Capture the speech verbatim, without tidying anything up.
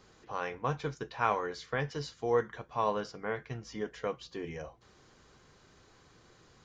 Occupying much of the tower is Francis Ford Coppola's American Zoetrope studio.